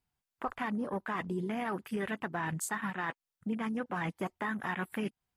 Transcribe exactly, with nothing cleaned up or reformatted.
พวกท่านมีโอกาสดีแล้วที่รัฐบาลสหรัฐมีนโยบายจัดตั้งอาราเฟด